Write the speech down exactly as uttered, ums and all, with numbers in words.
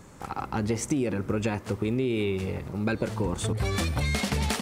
a, a gestire il progetto, quindi un bel percorso.